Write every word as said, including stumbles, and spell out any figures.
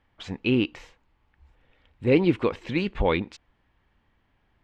It's an eighth. Then you've got three points